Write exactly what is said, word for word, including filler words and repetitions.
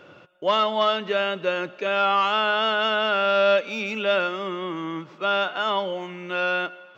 ووجدك عائلا فأغنى